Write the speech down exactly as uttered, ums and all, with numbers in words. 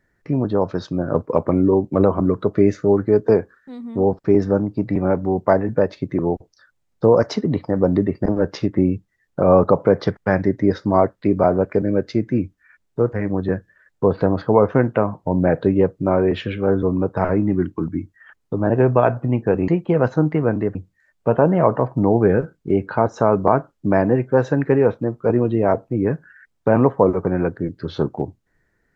थी मुझे ऑफिस में। अब अपन लोग मतलब हम लोग तो फेज फोर के थे, हम्म। वो फेज वन की थी, मतलब वो पायलट बैच की थी वो। तो अच्छी थी दिखने, बंदी दिखने में अच्छी थी, अ, कपड़े अच्छे पहनती थी, स्मार्ट थी, बात बात करने में अच्छी थी। तो थे मुझे तो उस टाइम उसका बॉयफ्रेंड था, और मैं तो ये अपना रिलेशनशिप वाले जोन में था ही नहीं बिल्कुल भी। तो मैंने कभी बात भी नहीं करी, ठीक है पसंद थी बंदी अपनी। पता नहीं आउट ऑफ नोवेयर एक आध साल बाद मैंने रिक्वेस्ट सेंड करी, उसने करी, मुझे याद नहीं है, पर हम लोग फॉलो करने लग गए एक दूसरे को।